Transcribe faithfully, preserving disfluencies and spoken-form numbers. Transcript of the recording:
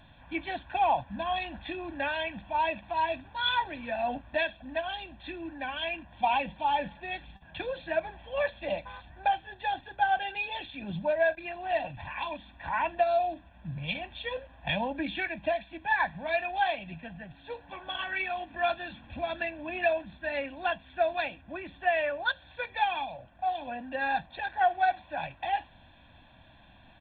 You just call nine two nine, five five, Mario. That's nine two nine, five five six, two seven four six. Message us about any issues wherever you live. House, condo, mansion? And we'll be sure to text you back right away, because at Super Mario Brothers Plumbing, we don't say, let's uh, wait. We say, let's uh, go. Oh, and uh, check our website, S